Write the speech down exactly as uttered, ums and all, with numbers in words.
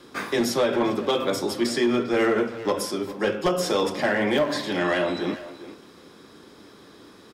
Inside one of the blood vessels, we see that there are lots of red blood cells carrying the oxygen around. And